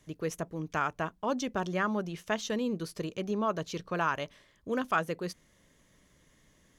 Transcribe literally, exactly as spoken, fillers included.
di questa puntata. Oggi parliamo di fashion industry e di moda circolare, una fase quest-